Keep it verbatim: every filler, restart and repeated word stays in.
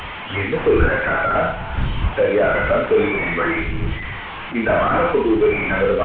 என்ன சொல்ற தாத்தா? சரியாகத்தான் சொல்லுகிறேன் வழி. இந்த வானப்புதூபரி நகர்